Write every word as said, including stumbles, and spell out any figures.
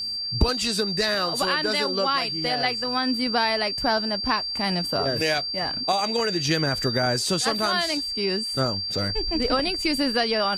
bunches them down so and it doesn't look white. like he They're has. like the ones you buy like twelve in a pack kind of socks. Yes. Yeah. yeah. Uh, I'm going to the gym after, guys. So sometimes... That's not an excuse. Oh, sorry. The only excuse is that you're on